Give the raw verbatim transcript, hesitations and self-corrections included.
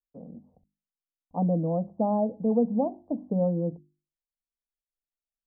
On the north side, there was once the farrier's